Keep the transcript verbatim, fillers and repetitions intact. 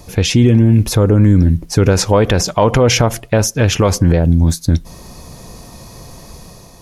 verschiedenen Pseudonymen, so dass Reuters Autorschaft erst erschlossen werden musste.